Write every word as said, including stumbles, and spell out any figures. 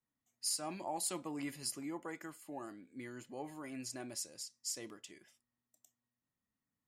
Some also believe his Leobreaker form mirrors Wolverine's nemesis, Sabretooth.